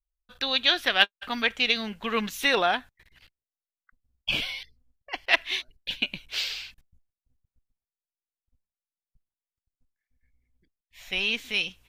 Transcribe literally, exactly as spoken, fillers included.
tuyo se va a convertir en un Groomzilla. Sí, sí.